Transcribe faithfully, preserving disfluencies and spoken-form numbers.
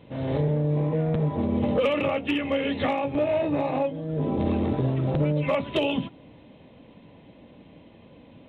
Родимый голову на стул.